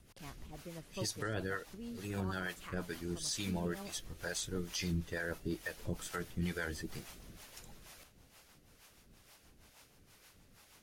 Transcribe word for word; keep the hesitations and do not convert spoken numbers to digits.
His brother, Leonard W. Seymour, is professor of gene therapy at Oxford University.